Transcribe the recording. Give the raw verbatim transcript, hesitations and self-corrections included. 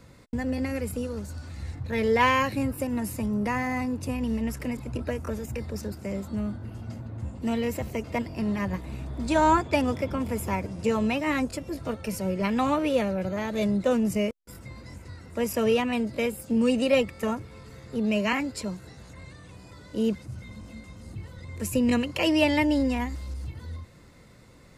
Andan bien agresivos. Relájense, no se enganchen, y menos con este tipo de cosas que pues a ustedes no, no les afectan en nada. Yo tengo que confesar, yo me gancho pues porque soy la novia, ¿verdad? Entonces, pues obviamente es muy directo y me gancho. Y pues si no me cae bien la niña,